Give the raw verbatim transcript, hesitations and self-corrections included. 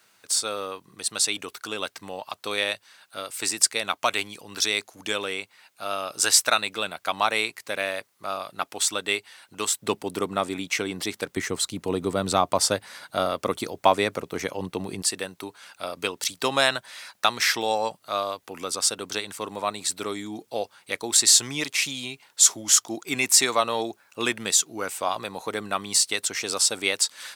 My jsme se jí dotkli letmo a to je fyzické napadení Ondřeje Kůdely ze strany Glena Kamary, které naposledy dost dopodrobna vylíčil Jindřich Trpišovský po ligovém zápase proti Opavě, protože on tomu incidentu byl přítomen. Tam šlo podle zase dobře informovaných zdrojů o jakousi smírčí schůzku iniciovanou lidmi z UEFA, mimochodem na místě, což je zase věc,